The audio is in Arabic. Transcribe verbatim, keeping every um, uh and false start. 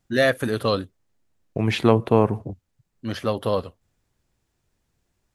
لاعب في الإيطالي. ومش لوتارو. مش لوتارو.